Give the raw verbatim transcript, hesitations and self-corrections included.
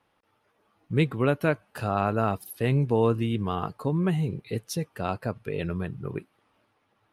މިގުޅަތައް ކާލާ ފެން ބޯލީމާ ކޮންމެހެން އެއްޗެއް ކާކަށް ބޭނުމެއް ނުވި